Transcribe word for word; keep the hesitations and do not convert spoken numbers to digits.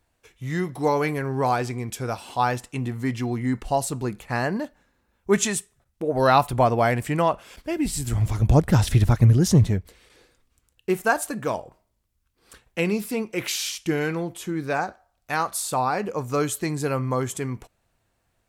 You growing and rising into the highest individual you possibly can, which is what we're after, by the way. And if you're not, maybe this is the wrong fucking podcast for you to fucking be listening to. If that's the goal, anything external to that, outside of those things that are most important,